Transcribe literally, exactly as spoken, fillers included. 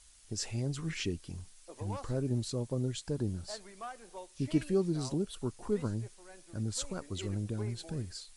His hands were shaking, and he prided himself on their steadiness. He could feel that his lips were quivering, and the sweat was running down his face.